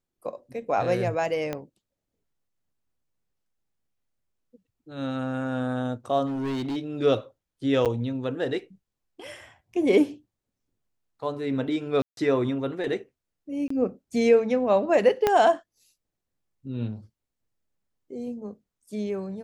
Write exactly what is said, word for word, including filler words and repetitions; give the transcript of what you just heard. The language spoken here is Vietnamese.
Có- Kết quả bây giờ Ừ. ba đều. Ờ, con gì đi ngược chiều nhưng vẫn về đích? Cái gì? Con gì mà đi ngược chiều nhưng vẫn về đích? Đi ngược chiều nhưng mà không về đích đó hả? Ừ. Đi ngược chiều nhưng